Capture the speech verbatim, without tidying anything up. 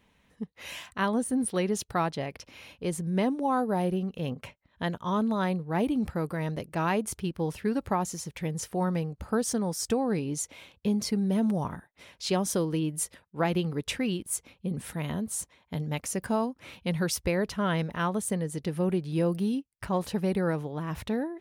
Allison's latest project is Memoir Writing Incorporated, an online writing program that guides people through the process of transforming personal stories into memoir. She also leads writing retreats in France and Mexico. In her spare time, Allison is a devoted yogi, cultivator of laughter,